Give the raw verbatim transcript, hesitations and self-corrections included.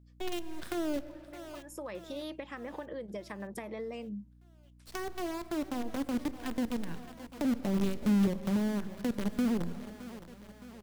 จริงคือเป็นคนสวยที่ไปทำให้คนอื่นเจ็บช้ำน้ำใจเล่นๆใช่เพราะว่าคือเขาเป็นคนที่อาจจะเป็นแบบคนโตเยอะเยอะมากคือเป็นผู้หญิง